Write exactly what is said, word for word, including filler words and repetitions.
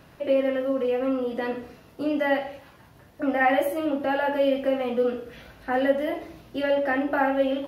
பேரளவு உடையவன் நீதான். இந்த இந்த அரசி முட்டாளாக இருக்க வேண்டும், அல்லது இவள் கண் பார்வையில்